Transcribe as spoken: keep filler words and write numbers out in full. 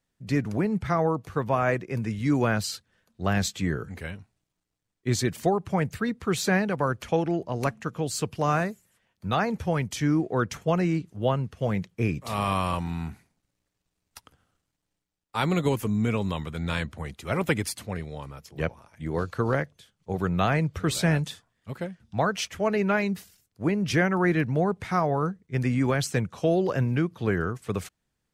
did wind power provide in the U S last year? Okay. Is it four point three percent of our total electrical supply, nine point two, or twenty-one point eight? Um, I'm going to go with the middle number, the nine point two. I don't think it's twenty-one. That's a little yep, high. You are correct. Over nine percent. Okay. March twenty-ninth, wind generated more power in the U S than coal and nuclear for the